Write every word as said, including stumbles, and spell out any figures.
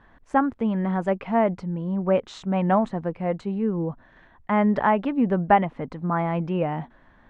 Something has occurred to me which may not have occurred to you, and I give you the benefit of my idea.